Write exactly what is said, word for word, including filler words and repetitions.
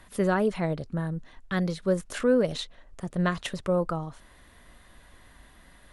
Says, I've heard it, ma'am, and it was through it that the match was broke off.